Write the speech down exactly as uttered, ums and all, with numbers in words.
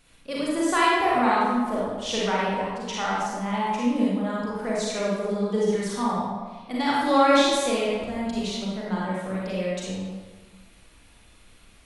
It was decided that Ralph and Phil should ride back to Charleston that afternoon when Uncle Chris drove the little visitors home, and that Flora should stay at the plantation with her mother for a day or two.